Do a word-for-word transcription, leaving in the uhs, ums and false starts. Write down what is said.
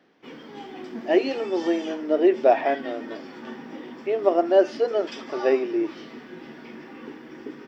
Ay ilmeẓyen-nneɣ ibaḥanen, imeɣnasen n teqbaylit!